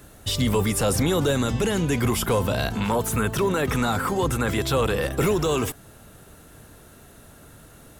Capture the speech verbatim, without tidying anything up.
Śliwowica z miodem, brandy gruszkowe. Mocny trunek na chłodne wieczory. Rudolf